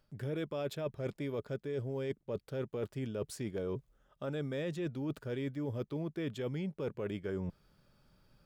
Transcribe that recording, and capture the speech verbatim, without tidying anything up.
ઘરે પાછા ફરતી વખતે હું એક પથ્થર પરથી લપસી ગયો અને મેં જે દૂધ ખરીદ્યું હતું તે જમીન પર પડી ગયું.